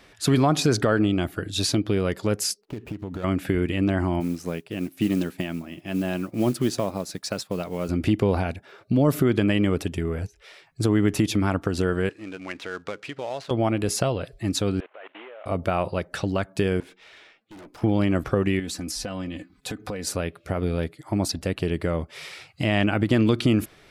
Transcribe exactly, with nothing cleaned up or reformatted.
So we launched this gardening effort, just simply like, let's get people growing food in their homes, like, and feeding their family. And then once we saw how successful that was, and people had more food than they knew what to do with, and so we would teach them how to preserve it in the winter, but people also wanted to sell it. And so the idea about like collective, you know, pooling of produce and selling it took place like probably like almost a decade ago. And I began looking